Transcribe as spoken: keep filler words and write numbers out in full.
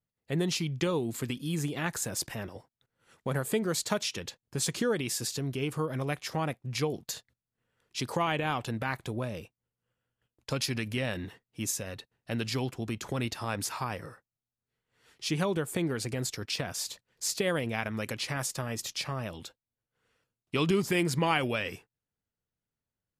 and then she dove for the easy access panel. When her fingers touched it, the security system gave her an electronic jolt. She cried out and backed away. "Touch it again," he said, "and the jolt will be twenty times higher." She held her fingers against her chest, staring at him like a chastised child. "You'll do things my way."